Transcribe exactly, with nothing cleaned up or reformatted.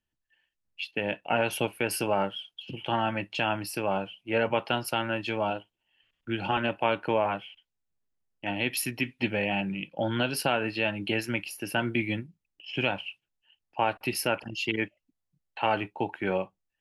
İşte Ayasofya'sı var, Sultanahmet Camisi var, Yerebatan Sarnıcı var, Gülhane Parkı var. Yani hepsi dip dibe yani. Onları sadece yani gezmek istesem bir gün sürer. Fatih zaten şehir tarih kokuyor.